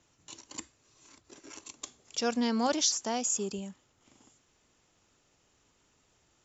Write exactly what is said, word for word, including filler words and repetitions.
черное море шестая серия